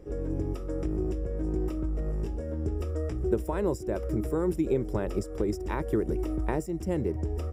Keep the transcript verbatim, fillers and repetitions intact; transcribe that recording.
The final step confirms the implant is placed accurately, as intended,